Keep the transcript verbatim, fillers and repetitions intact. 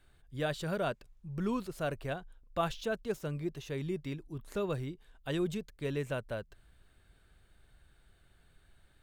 या शहरात ब्लूज सारख्या पाश्चात्य संगीत शैलीतील उत्सवही आयोजित केले जातात.